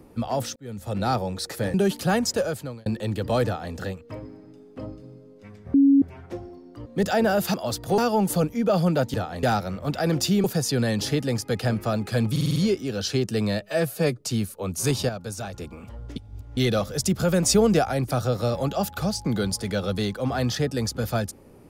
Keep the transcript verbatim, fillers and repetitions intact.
Im Aufspüren von Nahrungsquellen durch kleinste Öffnungen in Gebäude eindringen. Mit einer Erfahrung von über hundert Jahren und einem Team professionellen Schädlingsbekämpfern können wir ihre Schädlinge effektiv und sicher beseitigen. Jedoch ist die Prävention der einfachere und oft kostengünstigere Weg, um einen Schädlingsbefall zu